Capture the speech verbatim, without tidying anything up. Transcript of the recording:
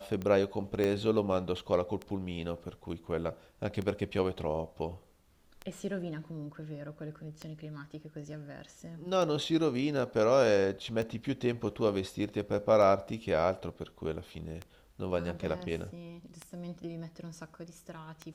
febbraio compreso lo mando a scuola col pulmino, per cui quella, anche perché piove troppo. E si rovina comunque, vero, con le condizioni climatiche così avverse? No, non si rovina, però è- ci metti più tempo tu a vestirti e prepararti che altro, per cui alla fine non vale Ah neanche la beh, pena. sì, giustamente devi mettere un sacco di strati.